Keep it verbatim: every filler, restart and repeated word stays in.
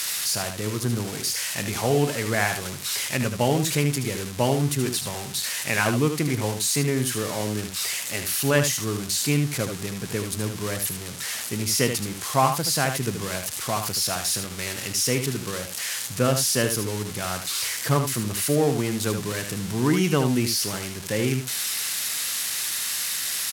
side there was a noise, and behold, a rattling, and the bones came together, bone to its bones. And I looked, and behold, sinews were on them, and flesh grew, and skin covered them, but there was no breath in them. Then he said to me, prophesy to the breath, prophesy, son of man, and say to the breath, thus says the Lord God, come from the four winds, O breath, and breathe on these slain, that they